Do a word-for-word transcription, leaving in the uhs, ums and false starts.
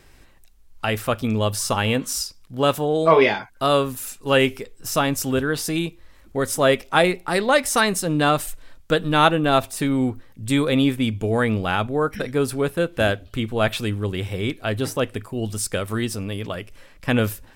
I fucking love science level oh, yeah. of like science literacy, where it's like I, I like science enough, but not enough to do any of the boring lab work that goes with it that people actually really hate. I just like the cool discoveries and the like kind of